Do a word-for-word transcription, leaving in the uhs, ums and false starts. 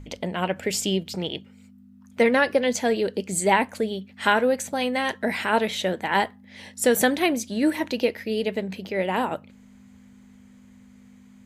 and not a perceived need. They're not going to tell you exactly how to explain that or how to show that. So sometimes you have to get creative and figure it out.